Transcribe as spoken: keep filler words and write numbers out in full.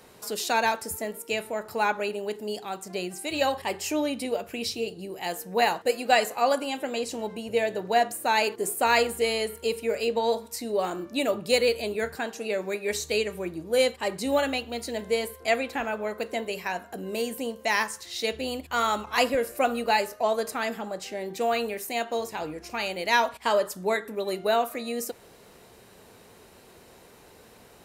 So shout out to SenseGift for collaborating with me on today's video. I truly do appreciate you as well. But you guys, all of the information will be there, the website, the sizes, if you're able to, um, you know, get it in your country or where your state or where you live. I do want to make mention of this. Every time I work with them, they have amazing fast shipping. Um, I hear from you guys all the time how much you're enjoying your samples, how you're trying it out, how it's worked really well for you. So